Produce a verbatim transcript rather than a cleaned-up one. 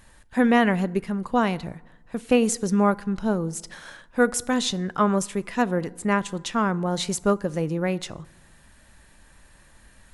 Her manner had become quieter, her face was more composed, her expression almost recovered its natural charm while she spoke of Lady Rachel.